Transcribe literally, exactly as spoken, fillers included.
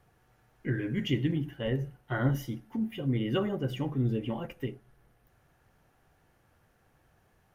Le budget deux mille treize a ainsi confirmé les orientations que nous avions actées.